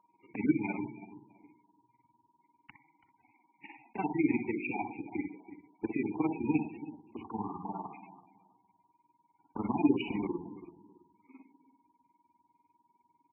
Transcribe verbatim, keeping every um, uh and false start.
They do have it. Now, we need to take shots at people. But see, the question is, what's going on in my life? Or am I listening to